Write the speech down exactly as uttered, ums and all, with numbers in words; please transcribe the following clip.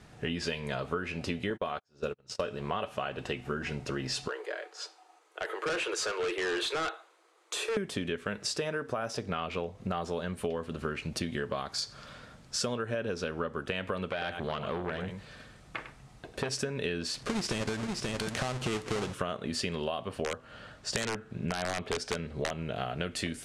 They're using uh, version two gearboxes that have been slightly modified to take version three spring guides. Our compression assembly here is not too, too different. Standard plastic nozzle, nozzle M four for the version two gearbox. Cylinder head has a rubber damper on the back, one O-ring. Piston is pretty standard, pretty standard. Concave ported front that you've seen a lot before. Standard nylon piston, one uh, no tooth